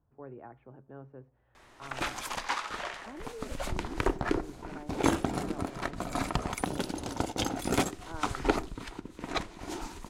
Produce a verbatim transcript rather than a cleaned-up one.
for the actual hypnosis. Um, how many of these that I have um,